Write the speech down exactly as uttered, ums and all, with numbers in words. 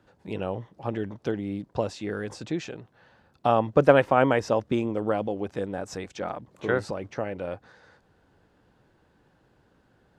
you know, one hundred thirty plus year institution. Um, but then I find myself being the rebel within that safe job. Sure. Who's like trying to